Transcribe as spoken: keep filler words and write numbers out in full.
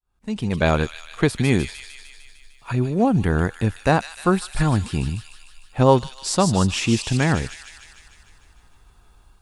Thinking about it, Chris mused, I wonder if that first palanquin held someone she's to marry.